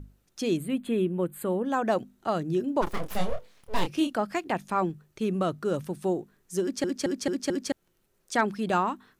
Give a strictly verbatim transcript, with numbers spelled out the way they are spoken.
Chỉ duy trì một số lao động ở những bộ phận chính, để khi có khách đặt phòng thì mở cửa phục vụ, giữ chữ chữ chữ chữ chữ. Trong khi đó,